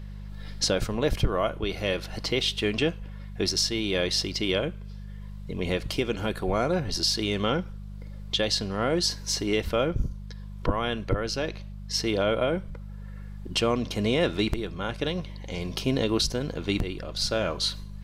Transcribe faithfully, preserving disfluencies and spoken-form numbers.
So from left to right we have Hitesh Joonja, who's the C E O C T O. Then we have Kevin Hokawana, who's the C M O. Jason Rose, C F O. Brian Barazak, C O O. John Kinnear, V P of Marketing, and Ken Eggleston, V P of Sales.